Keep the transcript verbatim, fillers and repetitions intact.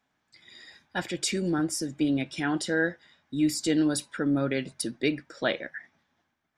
After two months of being a counter, Houston was promoted to big player.